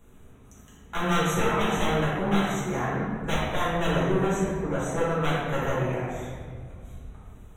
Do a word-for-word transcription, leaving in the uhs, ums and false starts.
En el seu disseny comercial depèn de la lliure circulació de mercaderies.